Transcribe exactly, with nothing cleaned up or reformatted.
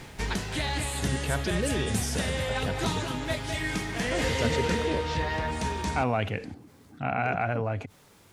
Captain Minnie instead of Captain Minnie. It's actually pretty cool. I like it. I, I like it.